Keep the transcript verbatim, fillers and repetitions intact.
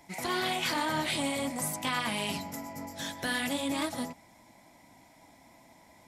Fire in the sky, burning ever.